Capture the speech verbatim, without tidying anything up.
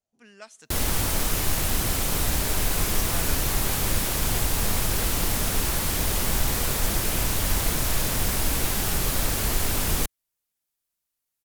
belastet.